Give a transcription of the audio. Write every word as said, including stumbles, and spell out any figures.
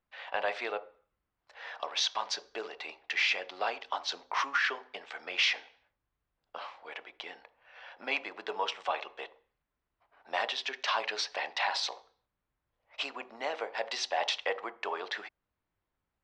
And I feel a, a responsibility to shed light on some crucial information. Oh, where to begin? Maybe with the most vital bit. Magister Titus Van Tassel. He would never have dispatched Edward Doyle to